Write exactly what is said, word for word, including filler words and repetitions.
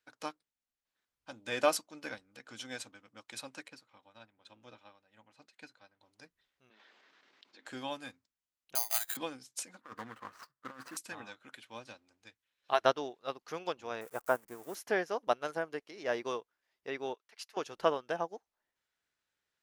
딱딱 한 네다섯 군데가 있는데 그중에서 몇 몇 개 선택해서 가거나 아니면 뭐 전부 다 가거나 이런 걸 선택해서 가는 건데 음. 이제 그거는 아, 그거는 생각보다 너무 좋았어. 그런 시스템을 아. 내가 그렇게 좋아하지 않는데 아 나도 나도 그런 건 좋아해. 약간 그 호스텔에서 만난 사람들끼리 야 이거 야 이거 택시 투어 좋다던데 하고